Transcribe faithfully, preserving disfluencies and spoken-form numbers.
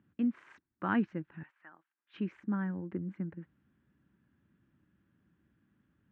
In spite of herself, she smiled in sympathy.